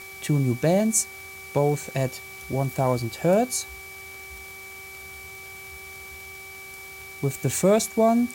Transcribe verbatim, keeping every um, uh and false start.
two new bands, both at one thousand hertz. With the first one,